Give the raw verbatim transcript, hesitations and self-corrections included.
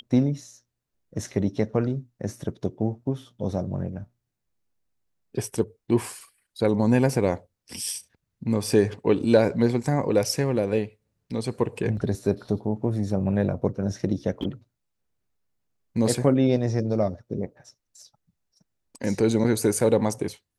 Tilis, Escherichia coli, Streptococcus o Salmonella. Estrep- Uf, salmonela será. No sé. O la, me sueltan o la C o la D. No sé por qué. Entre Streptococcus y Salmonella, porque no Escherichia coli. No E. sé. coli viene siendo la bacteria casa. Entonces yo no sé, usted sabrá más de eso.